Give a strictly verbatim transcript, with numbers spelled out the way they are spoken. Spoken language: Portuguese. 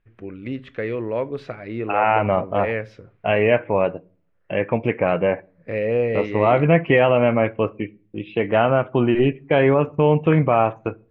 política, aí eu logo saí logo Ah, da não. Ah, conversa. aí é foda. Aí é complicado, é. É, Tá e suave aí naquela, né? Mas pô, se, se chegar na política, aí o assunto embaça.